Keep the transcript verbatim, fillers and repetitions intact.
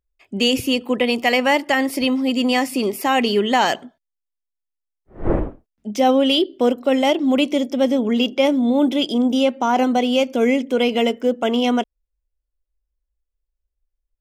தேசிய கூட்டணி தலைவர் தான் ஸ்ரீ முஹிதீன் யாசின் சாடியுள்ளார். ஜவுளி, பொற்கொள்ளர், முடித்திருத்துவது உள்ளிட்ட மூன்று இந்திய பாரம்பரிய தொழில்துறைகளுக்கு பணியமர்